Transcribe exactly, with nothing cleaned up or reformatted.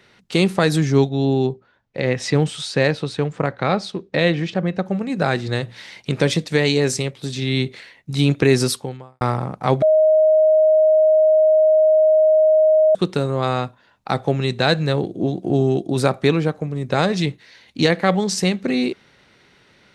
Quem faz o jogo é, ser um sucesso ou ser um fracasso é justamente a comunidade, né? Então a gente vê aí exemplos de, de empresas como a, a Ubi- escutando a, a comunidade, né? O, o- os apelos da comunidade e acabam sempre